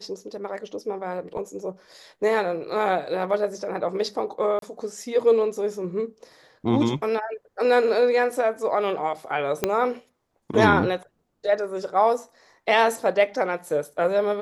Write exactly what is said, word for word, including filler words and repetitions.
das mit der Marrakesch Nussmann war halt mit uns und so. Naja, dann äh, da wollte er sich dann halt auf mich fok äh, fokussieren und so. Ich so, hm, gut. Mhm. Und dann, und dann äh, die ganze Zeit so on und off alles, ne? Ja, und Mhm. jetzt stellte sich raus, er ist verdeckter Narzisst. Also er hat mir